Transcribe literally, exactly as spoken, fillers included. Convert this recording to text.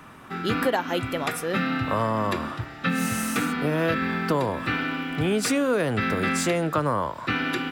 いくら入ってます？ああ、えー、っとにじゅうえんといちえんかな。